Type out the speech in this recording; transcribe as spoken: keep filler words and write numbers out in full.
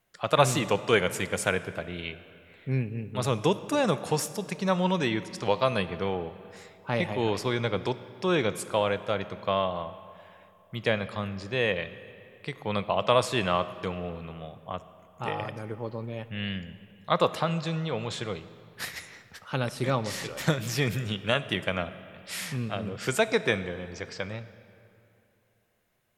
新しいドット絵が追加されてたり、うんうんうん、まあ、そのドット絵のコスト的なもので言うとちょっと分かんないけど、はいはいはい、結構そういうなんかドット絵が使われたりとかみたいな感じで結構なんか新しいなって思うのもあって、ああなるほどね、うん、あとは単純に面白い話が面白い単純になんていうかな、うんうん、あのふざけてんだよねめちゃくちゃね。